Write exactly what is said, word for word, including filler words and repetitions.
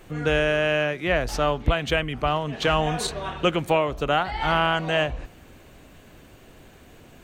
And uh, yeah, so playing Jamie Bone Jones, looking forward to that. And uh,